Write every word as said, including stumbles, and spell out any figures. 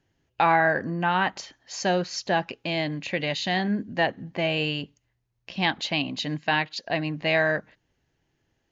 are not so stuck in tradition that they can't change. In fact, I mean, they're